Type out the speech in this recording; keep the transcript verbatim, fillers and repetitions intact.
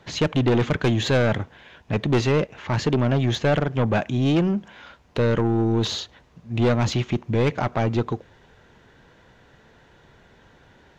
siap di deliver ke user. Nah itu biasanya fase dimana user nyobain, terus dia ngasih feedback apa aja ke